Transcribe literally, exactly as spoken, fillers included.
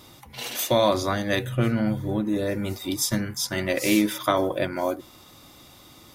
Vor seiner Krönung wurde er mit Wissen seiner Ehefrau ermordet.